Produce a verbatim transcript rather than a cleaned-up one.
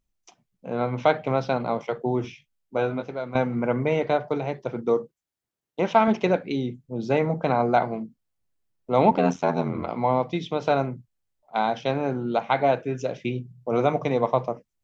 مفك مثلا او شاكوش، بدل ما تبقى م- مرمية كده في كل حتة في الدرج. ينفع اعمل كده بايه، وازاي ممكن اعلقهم؟ لو ممكن استخدم مغناطيس مثلا عشان الحاجة تلزق فيه، ولا ده ممكن يبقى خطر؟